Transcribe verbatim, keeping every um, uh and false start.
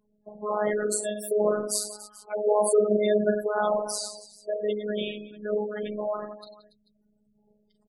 Fires and forts, I walk with me in the clouds, that they rain, no rain on it.